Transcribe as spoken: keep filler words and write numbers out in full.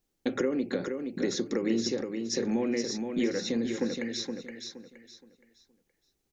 Una crónica, crónica de su provincia, provincia sermones, sermones y oraciones fúnebres.